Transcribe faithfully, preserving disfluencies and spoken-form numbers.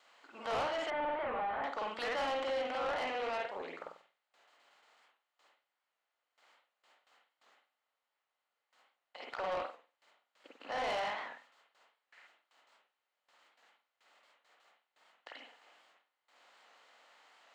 dos veces a la semana, completamente desnuda en el lugar público. Es como... Eh,